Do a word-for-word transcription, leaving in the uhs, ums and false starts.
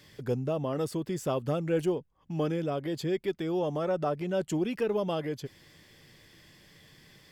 ગંદા માણસોથી સાવધાન રહેજો. મને લાગે છે કે તેઓ અમારા દાગીના ચોરી કરવા માંગે છે.